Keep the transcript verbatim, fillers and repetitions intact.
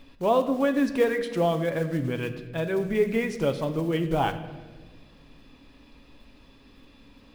Well, the wind is getting stronger every minute, and it will be against us on the way back.